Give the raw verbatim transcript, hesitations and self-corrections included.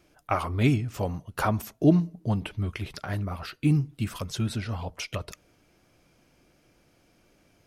Armee vom Kampf um und möglichen Einmarsch in die französische Hauptstadt.